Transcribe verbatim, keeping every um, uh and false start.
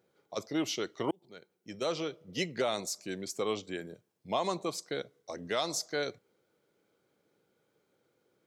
открывшая крупное и даже гигантские месторождения – Мамонтовское, Аганское.